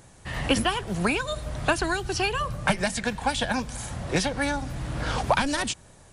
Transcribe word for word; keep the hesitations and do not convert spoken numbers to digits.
Is that real? That's a real potato? I, that's a good question. I don't, is it real? Well, I'm not sure.